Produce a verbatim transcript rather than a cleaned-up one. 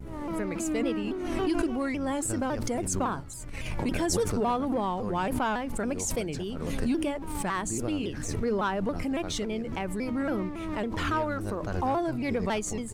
From Xfinity, you could worry less about dead spots. Because with wall-to-wall Wi-Fi from Xfinity, you get fast speeds, reliable connection in every room, and power for all of your devices